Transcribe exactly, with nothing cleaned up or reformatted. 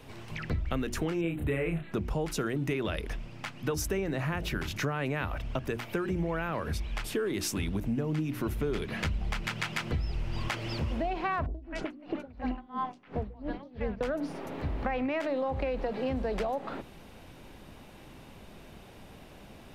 On the twenty-eighth day, the poults are in daylight. They'll stay in the hatchers drying out up to thirty more hours, curiously with no need for food. They have reserves, primarily located in the yolk.